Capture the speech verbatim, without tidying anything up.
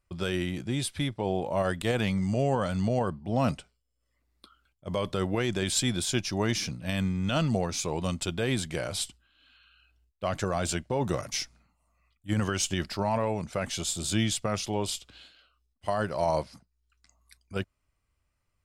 the these people are getting more and more blunt about the way they see the situation, and none more so than today's guest, Doctor Isaac Bogoch, University of Toronto infectious disease specialist, part of